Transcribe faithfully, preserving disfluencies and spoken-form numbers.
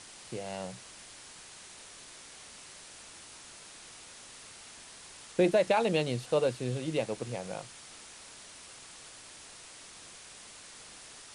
点。所以在家里面你喝的其实是一点都不甜的。